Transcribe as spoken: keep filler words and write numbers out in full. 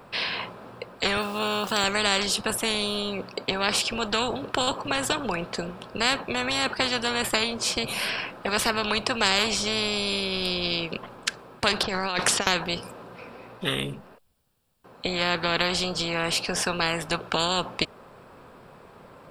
Eu vou falar a verdade, tipo assim, eu acho que mudou um pouco, mas não muito. Né? Na minha época de adolescente, eu gostava muito mais de punk rock, sabe? Sei. E agora, hoje em dia, eu acho que eu sou mais do pop.